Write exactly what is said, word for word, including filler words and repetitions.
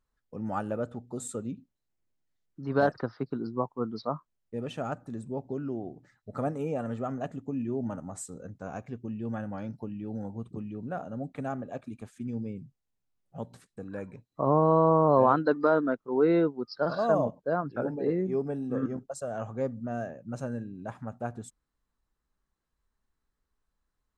والمعلبات والقصة دي. دي بقى تكفيك الاسبوع كله صح؟ يا باشا قعدت الاسبوع كله. وكمان ايه، انا مش بعمل اكل كل يوم. انا مص... انت اكل كل يوم يعني مواعين كل يوم ومجهود كل يوم؟ لا، انا ممكن اعمل اكل يكفيني يومين، احط في التلاجة. اه، فاهم؟ وعندك بقى الميكروويف وتسخن اه. وبتاع مش عارف يوم ايه. يوم ال... يوم امم. مثلا اروح جايب ما... مثلا اللحمه بتاعتي